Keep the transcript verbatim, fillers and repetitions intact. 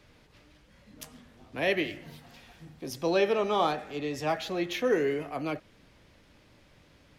Maybe. Because believe it or not, it is actually true. I'm not